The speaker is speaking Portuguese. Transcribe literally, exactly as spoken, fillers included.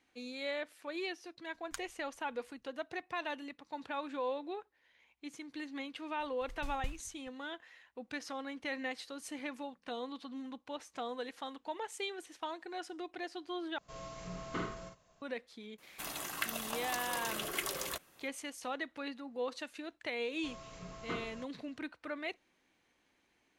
E foi isso que me aconteceu, sabe? Eu fui toda preparada ali pra comprar o jogo e simplesmente o valor tava lá em cima, o pessoal na internet todo se revoltando, todo mundo postando ali, falando: como assim? Vocês falam que não ia subir o preço dos jogos por aqui. Ia, que ia ser só depois do Ghost of Yotei, é, não cumpre o que prometeu.